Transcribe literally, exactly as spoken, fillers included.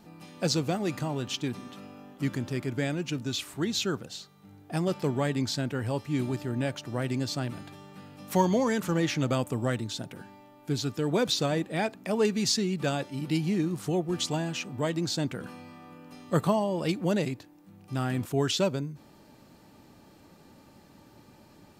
As a Valley College student, you can take advantage of this free service and let the Writing Center help you with your next writing assignment. For more information about the Writing Center, visit their website at lavc.edu forward slash Writing Center or call eight one eight, nine four seven,